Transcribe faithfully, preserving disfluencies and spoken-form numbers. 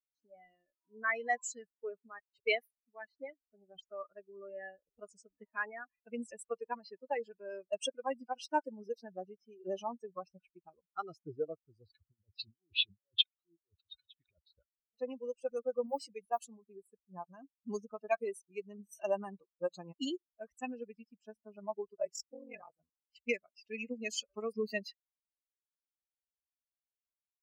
najlepszy wpływ ma śpiew właśnie, ponieważ to reguluje proces oddychania. A więc spotykamy się tutaj, żeby przeprowadzić warsztaty muzyczne dla dzieci leżących właśnie w szpitalu. Anestezjolog Pezowska Fundacji musi być Kotowska Ćwikławska. Leczenie bólu przewlekłego musi być zawsze multidyscyplinarne. Muzykoterapia jest jednym z elementów leczenia i chcemy, żeby dzieci przez to, że mogą tutaj wspólnie razem śpiewać, czyli również porozluźniać